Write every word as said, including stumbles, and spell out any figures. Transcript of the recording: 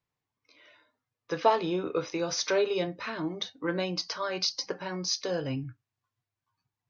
The value of the Australian pound remained tied to the pound sterling.